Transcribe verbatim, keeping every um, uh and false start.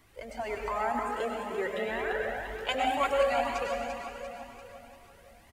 Until your arm is in your ear, and the fourth thing I want you to